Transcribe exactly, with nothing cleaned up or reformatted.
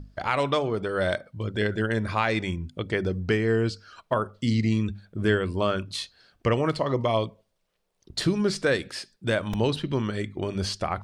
I don't know where they're at, but they're they're in hiding. Okay, the Bears are eating their lunch. But I want to talk about two mistakes that most people make when the stock